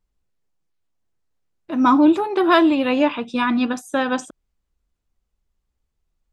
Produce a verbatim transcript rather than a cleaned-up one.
ما هو اللون ده بقى اللي يريحك يعني، بس بس